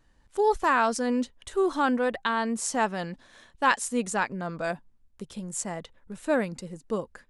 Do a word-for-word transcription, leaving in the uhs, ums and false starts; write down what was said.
four thousand two hundred and seven. That's the exact number, the king said, referring to his book.